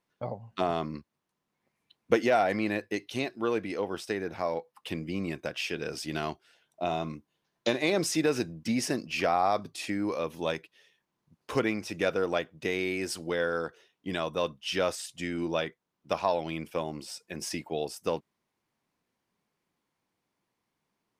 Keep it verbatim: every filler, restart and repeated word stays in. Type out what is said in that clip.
Oh. Um, but yeah, I mean, it, it can't really be overstated how convenient that shit is, you know? Um, and A M C does a decent job too of like putting together like days where, you know, they'll just do like the Halloween films and sequels. They'll